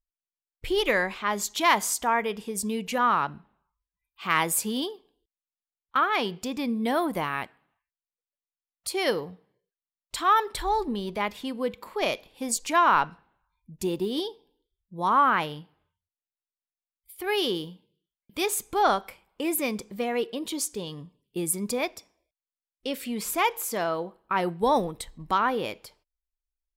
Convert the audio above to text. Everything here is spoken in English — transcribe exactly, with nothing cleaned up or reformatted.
Peter has just started his new job. Has he? I didn't know that. two. Tom told me that he would quit his job. Did he? Why? three. This book isn't very interesting, isn't it? If you said so, I won't buy it.